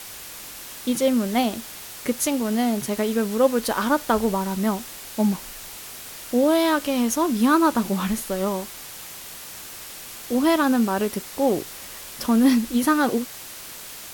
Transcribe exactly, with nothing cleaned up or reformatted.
이 질문에 그 친구는 제가 이걸 물어볼 줄 알았다고 말하며 어머, 오해하게 해서 미안하다고 말했어요. 오해라는 말을 듣고 저는 이상한 오...